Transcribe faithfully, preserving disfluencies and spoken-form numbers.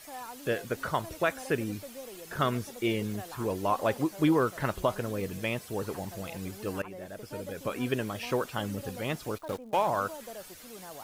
the the complexity comes into a lot. Like we, we were kind of plucking away at Advance Wars at one point, and we've delayed that episode a bit. But even in my short time with Advance Wars so far,